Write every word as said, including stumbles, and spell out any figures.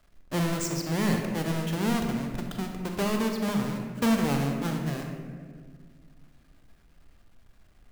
and Missus Merrick had enjoined him to keep the daughter's mind from dwelling on her.